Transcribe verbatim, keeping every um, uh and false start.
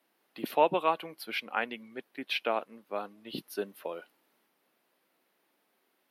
Die Vorberatung zwischen einigen Mitgliedstaaten war nicht sinnvoll.